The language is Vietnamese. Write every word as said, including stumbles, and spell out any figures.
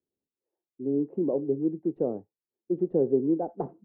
Nhưng khi mà ông đến với Đức Chúa Trời, Đức Chúa Trời dường như đã đặt